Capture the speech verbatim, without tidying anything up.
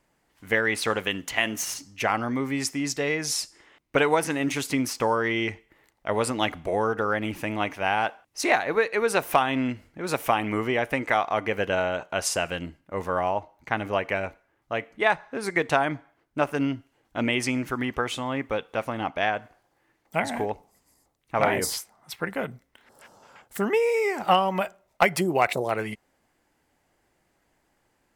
very sort of intense genre movies these days. But it was an interesting story. I wasn't like bored or anything like that. So yeah, it, w- it was a fine it was a fine movie. I think I'll, I'll give it a, a seven overall. Kind of like a, like, yeah, it was a good time. Nothing amazing for me personally, but definitely not bad. All it's right. cool. How about nice. you? That's pretty good. For me, um, I do watch a lot of these.